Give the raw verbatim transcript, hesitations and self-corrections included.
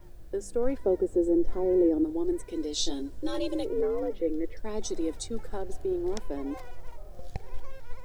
The story focuses entirely on the woman's condition, not even acknowledging the tragedy of two cubs being orphaned.